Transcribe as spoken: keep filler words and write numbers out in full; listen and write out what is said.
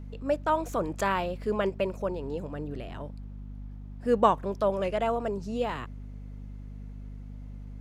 ไม่ต้องสนใจคือมันเป็นคนอย่างนี้ของมันอยู่แล้วคือบอกตรงๆเลยก็ได้ว่ามันเหี้ย